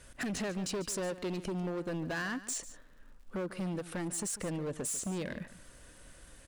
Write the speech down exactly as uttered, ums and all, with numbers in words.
And haven't you observed anything more than that?" broke in the Franciscan with a sneer.